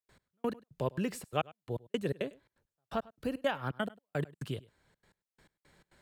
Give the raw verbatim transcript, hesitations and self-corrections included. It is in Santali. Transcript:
ᱯᱟᱵᱽᱞᱤᱠ ᱥᱟᱜᱟᱲ ᱵᱚᱱᱫᱮᱡ ᱨᱮ ᱥᱟᱯᱷᱟ ᱥᱟᱹᱯᱷᱤ ᱨᱮᱭᱟᱜ ᱟᱱᱟᱴ ᱫᱚ ᱟᱹᱰᱤ ᱜᱮᱭᱟ᱾